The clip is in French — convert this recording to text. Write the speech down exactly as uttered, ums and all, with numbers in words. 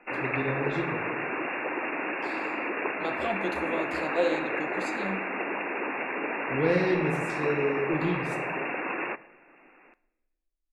C'est de la magie, quoi. Mais après, on peut trouver un travail à l'époque aussi. Hein. Ouais, mais ce serait horrible ça.